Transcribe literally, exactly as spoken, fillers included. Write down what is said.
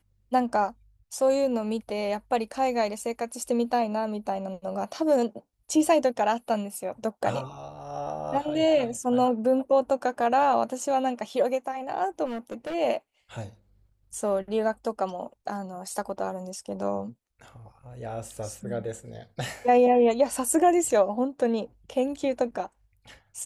なんか、そういうの見て、やっぱり海外で生活してみたいな、みたいなのが、多分、小さい時からあったんですよ、どっかに。ああ、はいはなんで、いはい。その文法とかから私はなんか広げたいなと思ってて、はい。そう、留学とかも、あの、したことあるんですけど、あーいや、さすそうがですね。いやいやいや、いや、さすがですよ、本当に。研究とか。